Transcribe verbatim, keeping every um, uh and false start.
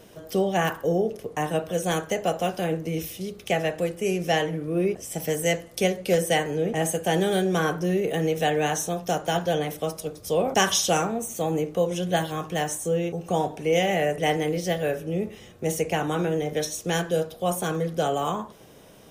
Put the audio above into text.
Tour à eau, elle représentait peut-être un défi puis qui n'avait pas été évalué. Ça faisait quelques années. Cette année, on a demandé une évaluation totale de l'infrastructure. Par chance, on n'est pas obligé de la remplacer au complet, de l'analyse des revenus, mais c'est quand même un investissement de trois cent mille dollars.